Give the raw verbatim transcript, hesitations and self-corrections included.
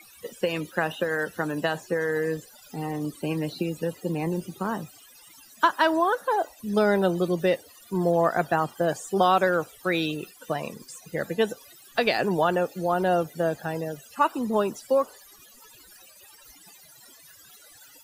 same pressure from investors and same issues with demand and supply. I, I want to learn a little bit more about the slaughter-free claims here, because again, one of one of the kind of talking points for